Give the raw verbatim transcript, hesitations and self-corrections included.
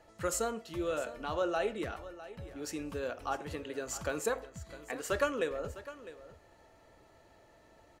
present your novel idea using the artificial intelligence concept. And the second level,